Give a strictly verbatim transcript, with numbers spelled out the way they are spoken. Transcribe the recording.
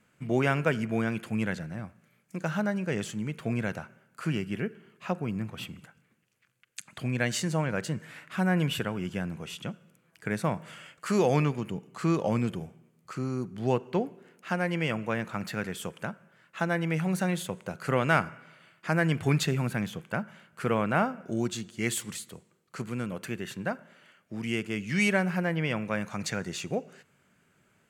모양과 이 모양이 동일하잖아요. 그러니까 하나님과 예수님이 동일하다, 그 얘기를 하고 있는 것입니다. 동일한 신성을 가진 하나님이시라고 얘기하는 것이죠. 그래서 그 어느 누구도, 그 어느도, 그 무엇도 하나님의 영광의 광채가 될 수 없다, 하나님의 형상일 수 없다. 그러나 하나님 본체의 형상일 수 없다. 그러나 오직 예수 그리스도, 그분은 어떻게 되신다? 우리에게 유일한 하나님의 영광의 광채가 되시고